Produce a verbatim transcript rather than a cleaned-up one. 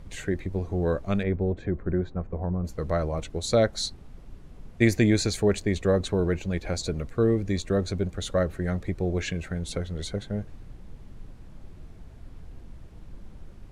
treat people who are unable to produce enough of the hormones of their biological sex. These are the uses for which these drugs were originally tested and approved. These drugs have been prescribed for young people wishing to transition their sex.